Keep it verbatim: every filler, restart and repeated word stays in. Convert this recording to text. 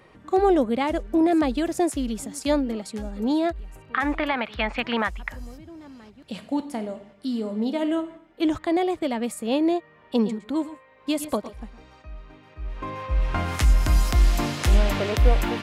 cómo lograr una mayor sensibilización de la ciudadanía ante la emergencia climática. Escúchalo y o míralo en los canales de la B C N, en YouTube y Spotify. En el colegio